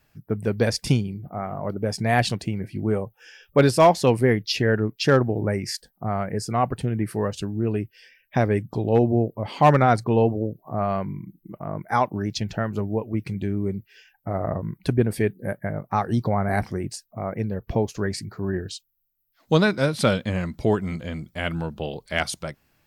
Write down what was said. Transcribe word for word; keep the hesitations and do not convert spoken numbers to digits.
the, the best team uh, or the best national team, if you will. But it's also very charitable, charitable laced. Uh, it's an opportunity for us to really have a global, a harmonized global um, um, outreach in terms of what we can do and um, to benefit uh, our equine athletes uh, in their post-racing careers. Well, that, that's a, an important and admirable aspect.